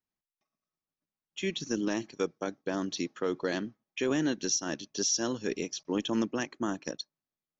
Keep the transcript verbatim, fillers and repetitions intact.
Due to the lack of a bug bounty program, Joanna decided to sell her exploit on the black market.